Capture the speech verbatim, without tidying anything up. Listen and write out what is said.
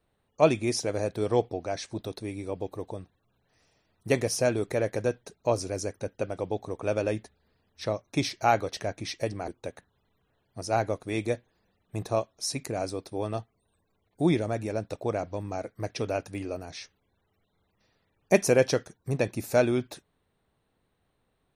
Alig észrevehető ropogás futott végig a bokrokon. Gyenge szellő kerekedett, az rezegtette meg a bokrok leveleit, s a kis ágacskák is egymásüttek. Az ágak vége, mintha szikrázott volna, újra megjelent a korábban már megcsodált villanás. Egyszerre csak mindenki felült,